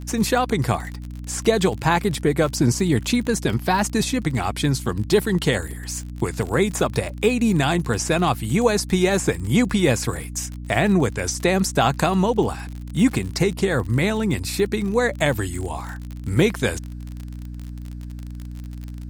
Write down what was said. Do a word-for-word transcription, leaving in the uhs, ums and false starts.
and shopping cart. Schedule package pickups and see your cheapest and fastest shipping options from different carriers, with rates up to eighty-nine percent off U S P S and U P S rates. And with the Stamps dot com mobile app, you can take care of mailing and shipping wherever you are. Make the